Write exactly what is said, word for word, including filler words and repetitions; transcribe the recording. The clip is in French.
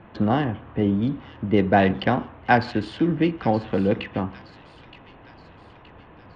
pays des Balkans à se soulever contre l'occupant.